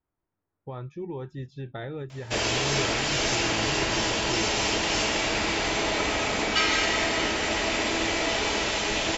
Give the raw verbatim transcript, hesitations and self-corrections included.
往侏罗纪至白垩纪海洋中有一起南北朝的故事。